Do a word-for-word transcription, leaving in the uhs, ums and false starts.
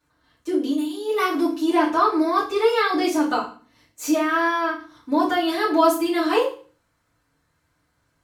त्यो घिनैलाग्दो किरा त मतिरै आउँदैछ त। छ्या, म त यहाँ बस्दिनँ है।